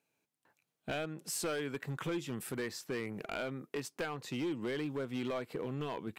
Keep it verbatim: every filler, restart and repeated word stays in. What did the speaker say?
Um, so the conclusion for this thing, um, it's down to you really, whether you like it or not, because